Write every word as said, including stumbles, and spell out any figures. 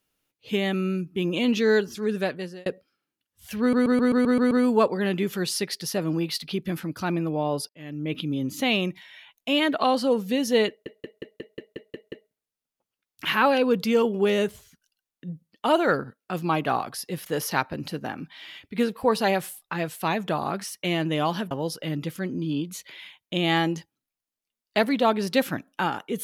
him being injured, through the vet visit, through what we're going to do for six to seven weeks to keep him from climbing the walls and making me insane, and also visit how I would deal with other of my dogs if this happened to them. Because of course I have I have five dogs and they all have levels and different needs, and every dog is different. Uh, it's